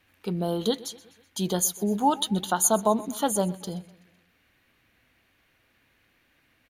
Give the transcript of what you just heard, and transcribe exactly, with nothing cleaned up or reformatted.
gemeldet, die das U-Boot mit Wasserbomben versenkte.